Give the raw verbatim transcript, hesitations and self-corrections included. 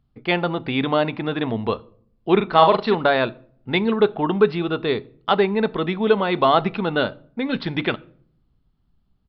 വെക്കേണ്ടെന്ന് തീരുമാനിക്കുന്നതിന് മുമ്പ് ഒരു കവർച്ച ഉണ്ടായാൽ നിങ്ങളുടെ കുടുംബജീവിതത്തെ അതെങ്ങനെ പ്രതികൂലമായി ബാധിക്കുമെന്ന് നിങ്ങൾ ചിന്തിക്കണം.